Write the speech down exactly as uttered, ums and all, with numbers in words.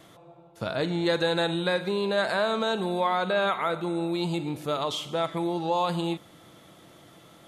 فأيدنا الذين آمنوا على عدوهم فأصبحوا ظاهرين.